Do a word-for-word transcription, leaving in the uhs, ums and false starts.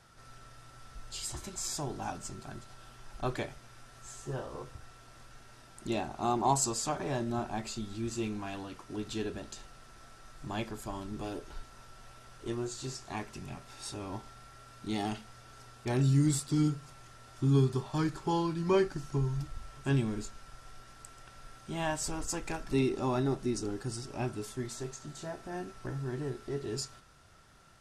Jeez, that thing's so loud sometimes. Okay, so yeah. Um. Also, sorry, I'm not actually using my like legitimate microphone, but it was just acting up. So yeah, gotta use the the high quality microphone. Anyways, yeah. So it's like got the oh I know what these are because I have the three sixty chat pad wherever it is. It is.